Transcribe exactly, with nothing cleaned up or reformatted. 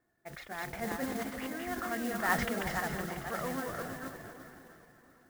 Extract has been a superior cardiovascular supplement for over